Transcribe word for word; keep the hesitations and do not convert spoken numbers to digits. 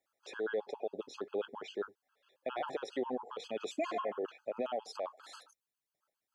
material to hold and circulate moisture. And I have to ask you one more question. I just remembered, and now it stops.